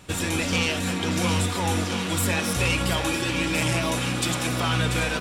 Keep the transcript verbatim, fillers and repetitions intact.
in the air, the world's cold. What's at stake? Are we living in hell just to find a better